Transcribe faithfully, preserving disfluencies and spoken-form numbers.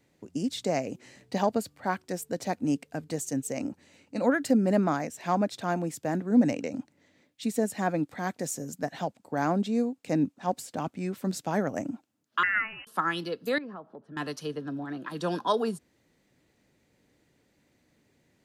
each day to help us practice the technique of distancing in order to minimize how much time we spend ruminating. She says having practices that help ground you can help stop you from spiraling. I find it very helpful to meditate in the morning. I don't always